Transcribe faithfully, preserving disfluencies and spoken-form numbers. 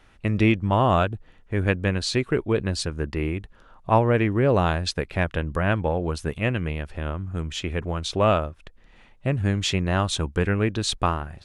Indeed, Maud, who had been a secret witness of the deed, already realized that Captain Bramble was the enemy of him whom she had once loved, and whom she now so bitterly despised.